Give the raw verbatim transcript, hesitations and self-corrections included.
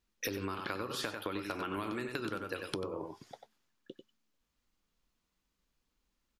El marcador se actualiza manualmente durante el juego.